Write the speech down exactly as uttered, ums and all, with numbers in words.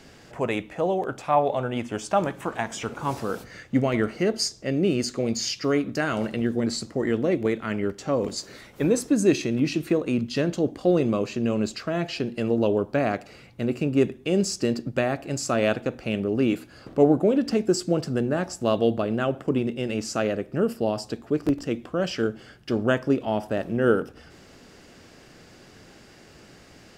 Put a pillow or towel underneath your stomach for extra comfort. You want your hips and knees going straight down, and you're going to support your leg weight on your toes. In this position, you should feel a gentle pulling motion known as traction in the lower back, and it can give instant back and sciatica pain relief. But we're going to take this one to the next level by now putting in a sciatic nerve floss to quickly take pressure directly off that nerve.